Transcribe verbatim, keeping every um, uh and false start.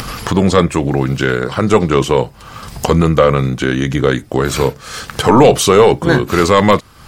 부동산 쪽으로 이제 한정져서 걷는다는 이제 얘기가 있고 해서 별로 없어요. 그, 네. 그래서 아마